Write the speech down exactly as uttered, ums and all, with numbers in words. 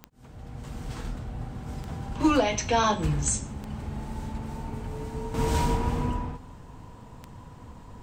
Poulet Gardens.